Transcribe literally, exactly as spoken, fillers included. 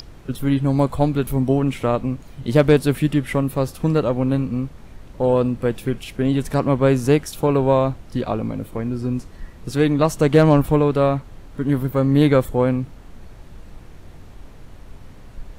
Jetzt will ich nochmal komplett vom Boden starten. Ich habe jetzt auf YouTube schon fast hundert Abonnenten. Und bei Twitch bin ich jetzt gerade mal bei sechs Follower, die alle meine Freunde sind. Deswegen lasst da gerne mal ein Follow da. Würde mich auf jeden Fall mega freuen.